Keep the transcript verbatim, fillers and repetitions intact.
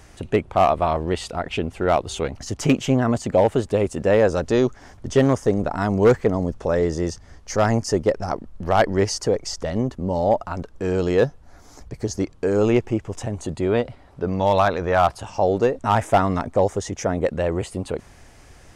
It's a big part of our wrist action throughout the swing. So teaching amateur golfers day to day as I do, the general thing that I'm working on with players is trying to get that right wrist to extend more and earlier, because the earlier people tend to do it, the more likely they are to hold it. I found that golfers who try and get their wrist into it